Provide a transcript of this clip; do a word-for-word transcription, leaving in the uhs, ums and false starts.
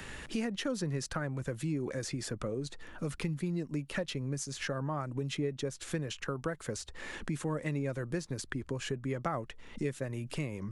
He had chosen his time with a view, as he supposed, of conveniently catching Missus Charmand when she had just finished her breakfast, before any other business people should be about, if any came.